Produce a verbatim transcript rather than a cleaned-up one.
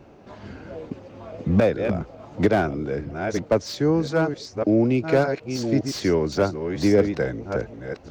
Bella, grande, spaziosa, unica, sfiziosa, divertente.